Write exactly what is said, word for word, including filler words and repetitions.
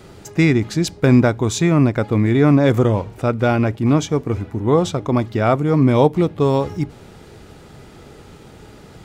στήριξης πεντακόσια εκατομμυρίων ευρώ. Θα τα ανακοινώσει ο Πρωθυπουργός ακόμα και αύριο με όπλο το